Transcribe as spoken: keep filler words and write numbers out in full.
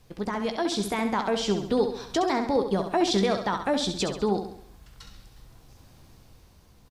北部大约二十三到二十五度，中南部有二十六到二十九度。